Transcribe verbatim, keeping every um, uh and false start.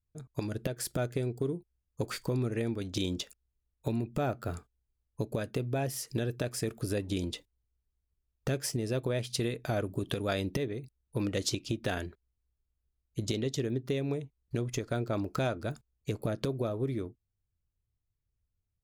omuri taxi park enkuru okuhika omu rurembo Jinja. Omu paaka okwate bus nari taxi erikuza Jinja. Taxi neeza kuba yahikire aha ruguuto rwa Entebbe omu dakiika itaano. Egyenda kilomita emwe n'obucweka nka mukaaga ekwate ogwa buryo